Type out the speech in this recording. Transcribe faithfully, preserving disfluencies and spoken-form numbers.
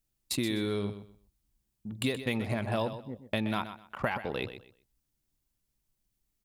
to get things handheld and not crappily.